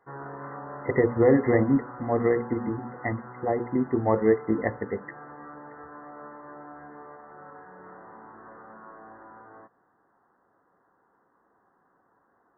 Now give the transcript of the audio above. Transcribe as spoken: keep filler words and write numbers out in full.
It is well drained, moderately deep, and slightly to moderately acidic.